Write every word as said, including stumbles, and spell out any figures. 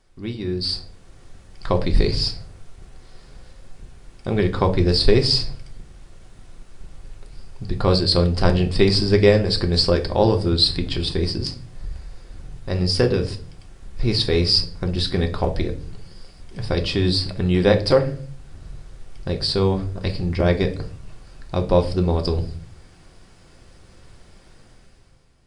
Reuse, copy face. I'm going to copy this face. Because it's on tangent faces again, it's going to select all of those features faces. And instead of paste face, I'm just going to copy it. If I choose a new vector, like so, I can drag it above the model.